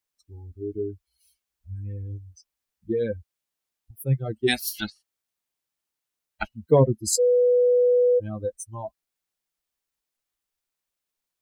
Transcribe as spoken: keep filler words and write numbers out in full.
It's called Voodoo. And yeah, I think I guess just I've got to decide now that's not